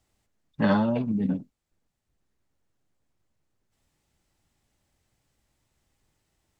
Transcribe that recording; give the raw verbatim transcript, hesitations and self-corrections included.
아, 네.